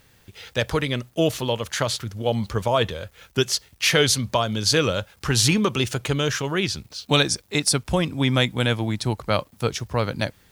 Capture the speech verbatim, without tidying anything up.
They're putting an awful lot of trust with one provider that's chosen by Mozilla, presumably for commercial reasons. Well, it's it's a point we make whenever we talk about virtual private networks.